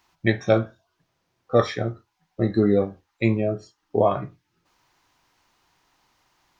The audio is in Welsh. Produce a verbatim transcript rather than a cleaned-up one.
niwclog, corsiog, meudwyol, einioes, gwaed